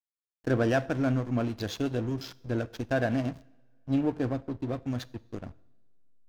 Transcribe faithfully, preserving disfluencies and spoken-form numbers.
Treballà per la normalització de l'ús de l'occità aranès, llengua que va cultivar com a escriptora.